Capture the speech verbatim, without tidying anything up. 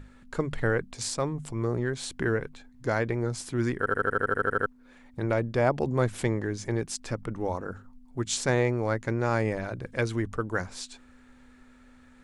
compare it to some familiar spirit guiding us through the earth, and I dabbled my fingers in its tepid water, which sang like a naiad as we progressed.